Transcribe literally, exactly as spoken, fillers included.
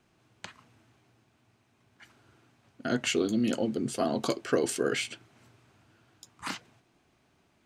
Actually, let me open Final Cut Pro first.